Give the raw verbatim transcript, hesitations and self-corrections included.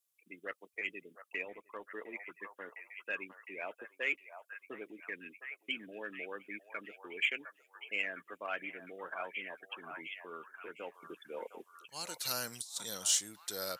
can be replicated and scaled appropriately for different settings throughout the state, so that we can see more and more of these come to fruition and provide even more housing opportunities for, for adults with disabilities. A lot of times, you know, shoot, uh,